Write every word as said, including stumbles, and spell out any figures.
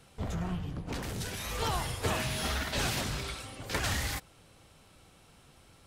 Dragon.